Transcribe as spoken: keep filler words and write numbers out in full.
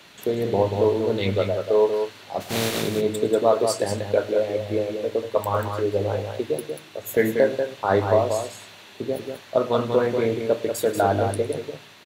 तो ये बहुत लोगों को नहीं पता। तो अपनी इमेज को जब आप स्टैंड कर रहे हैं एट दी एंड में तो कमांड से लगाएं, ठीक है, और फिल्टर हाई पास, ठीक है, और वन पॉइंट एट का पिक्सल डालें, ठीक है।